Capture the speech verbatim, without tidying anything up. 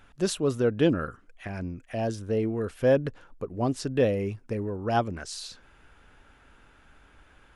This was their dinner, and as they were fed but once a day, they were ravenous.